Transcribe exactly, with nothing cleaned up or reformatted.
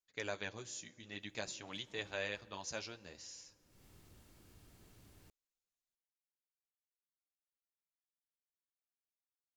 qu'elle avait reçu une éducation littéraire dans sa jeunesse.